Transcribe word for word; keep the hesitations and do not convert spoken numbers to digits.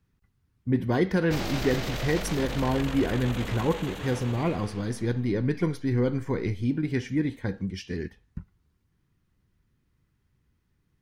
Mit weiteren Identitätsmerkmalen wie einem geklauten Personalausweis werden die Ermittlungsbehörden vor erhebliche Schwierigkeiten gestellt.